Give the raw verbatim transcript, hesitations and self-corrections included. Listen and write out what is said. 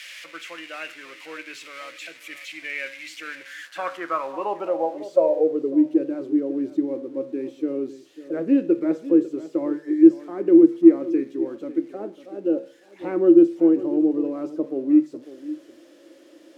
December twenty-ninth, we recorded this at around ten fifteen a.m. Eastern, talking about a little bit of what we saw over the weekend, as we always do on the Monday shows. And I think the best place to start is kind of with Keyonte George. I've been kind of trying to hammer this point home over the last couple of weeks.